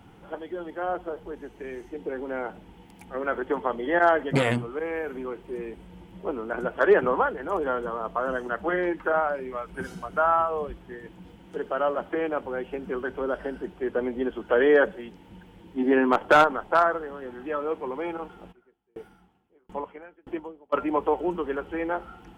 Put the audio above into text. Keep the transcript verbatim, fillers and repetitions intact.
Me quedo en mi casa, después este, siempre alguna alguna cuestión familiar que hay que resolver, digo, este, bueno, las, las tareas normales, ¿no? Ir a, a pagar alguna cuenta, ir a hacer un mandado, este, preparar la cena, porque hay gente, el resto de la gente este, también tiene sus tareas y, y vienen más, tar más tarde, ¿no? En el día de hoy por lo menos, así que este, por lo general es el tiempo que compartimos todos juntos, que es la cena,